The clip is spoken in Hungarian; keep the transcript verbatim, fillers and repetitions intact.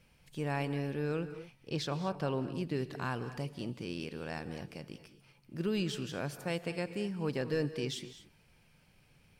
királynőről és a hatalom időt álló tekintélyéről elmélkedik. Gruy Zsuzsa azt fejtegeti, hogy a döntés